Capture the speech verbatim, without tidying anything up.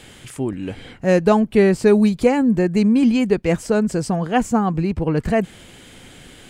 Foule. Euh, donc, euh, ce week-end, des milliers de personnes se sont rassemblées pour le trade